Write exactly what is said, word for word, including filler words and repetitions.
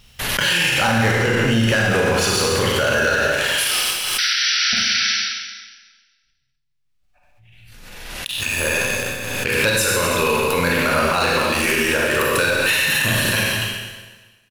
Anche per mica non lo posso sopportare, dai. Eh, pensa quando come rimarrà male quando gli grida di rotte.